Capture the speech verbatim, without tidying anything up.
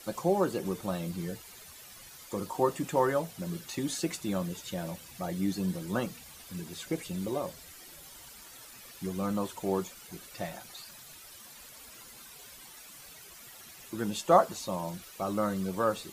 the chords that we're playing here, go to chord tutorial number two sixty on this channel by using the link in the description below. You'll learn those chords with tabs. We're going to start the song by learning the verses.